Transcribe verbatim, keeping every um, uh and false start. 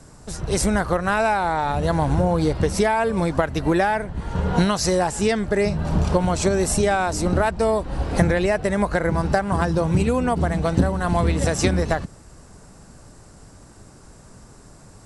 Es una jornada, digamos, muy especial, muy particular, no se da siempre. Como yo decía hace un rato, en realidad tenemos que remontarnos al dos mil uno para encontrar una movilización de esta